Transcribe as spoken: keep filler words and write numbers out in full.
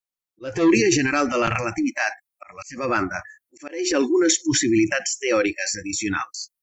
La teoria general de la relativitat, per la seva banda, ofereix algunes possibilitats teòriques addicionals.